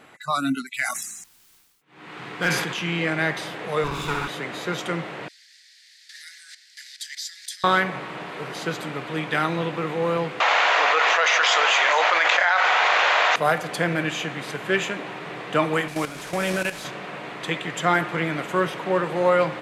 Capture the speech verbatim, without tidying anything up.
caught under the cap. That's the G N X oil servicing system. It will take some time for the system to bleed down a little bit of oil. A little bit of pressure so that you can open the cap. Five to ten minutes should be sufficient. Don't wait more than twenty minutes. Take your time putting in the first quart of oil.